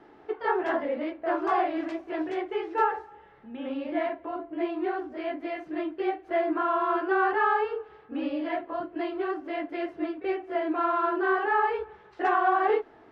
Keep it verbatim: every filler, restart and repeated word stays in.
Tam radīt, tam lai visiem priecīgs gars, mīļie putniņus dzied dziesmiņ pieceļ manā rai, mīļie putniņus dzied dziesmiņ pieceļ manā rai, trāri.